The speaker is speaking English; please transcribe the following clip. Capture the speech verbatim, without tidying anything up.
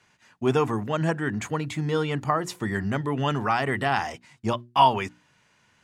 With over one hundred twenty-two million parts for your number one ride or die, you'll always